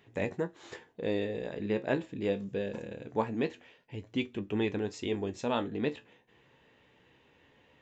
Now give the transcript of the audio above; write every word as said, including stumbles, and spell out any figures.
بتاعتنا آه اللي هي بألف، اللي هي بواحد متر، هيديك تلتمية تمانية وتسعين فاصلة سبعة ملم.